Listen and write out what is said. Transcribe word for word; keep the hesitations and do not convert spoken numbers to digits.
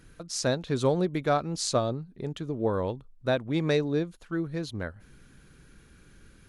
God sent his only begotten Son into the world, that we may live through his merit.